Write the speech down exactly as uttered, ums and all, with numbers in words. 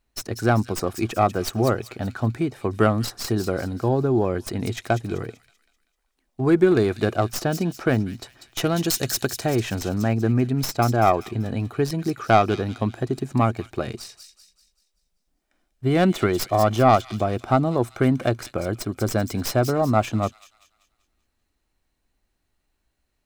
examples of each other's work and compete for bronze, silver and gold awards in each category. We believe that outstanding print challenges expectations and makes the medium stand out in an increasingly crowded and competitive marketplace. The entries are judged by a panel of print experts representing several national